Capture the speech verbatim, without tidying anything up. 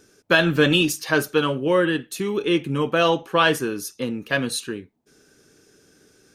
Benveniste has been awarded two Ig Nobel Prizes in chemistry.